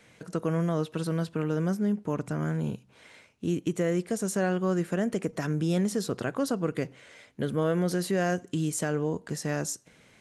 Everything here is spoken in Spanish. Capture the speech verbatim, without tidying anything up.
con una o dos personas, pero lo demás no importa, man, y, y, y te dedicas a hacer algo diferente, que también esa es otra cosa, porque nos movemos de ciudad y salvo que seas